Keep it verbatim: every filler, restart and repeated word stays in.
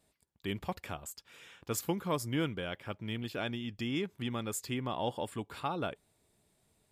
Den Podcast. Das Funkhaus Nürnberg hat nämlich eine Idee, wie man das Thema auch auf lokaler